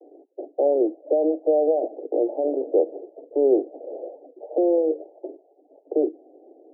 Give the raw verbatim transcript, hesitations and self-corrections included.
eight, seven, four, one hundred six, three, four, six.